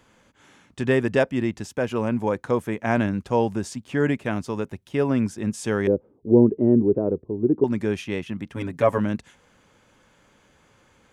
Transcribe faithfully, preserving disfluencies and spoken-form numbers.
Today, the deputy to Special Envoy Kofi Annan told the Security Council that the killings in Syria won't end without a political negotiation between the government